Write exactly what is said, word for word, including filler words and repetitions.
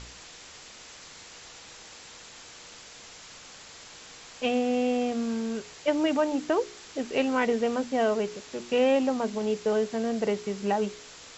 Em, es muy bonito, es- el mar es demasiado bello. Creo que lo más bonito de San Andrés es la vista.